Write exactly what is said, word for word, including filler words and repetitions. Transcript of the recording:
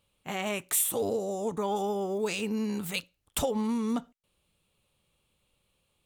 Exodo invictum.